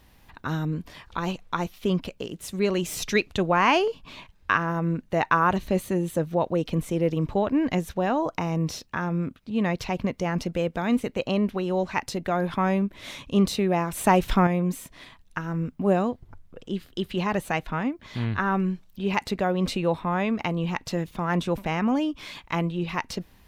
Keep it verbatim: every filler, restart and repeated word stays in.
Um, I I think it's really stripped away um, the artifices of what we considered important as well, and um, you know, taken it down to bare bones. At the end, we all had to go home into our safe homes. Um, well, if if you had a safe home, mm. um, you had to go into your home and you had to find your family, and you had to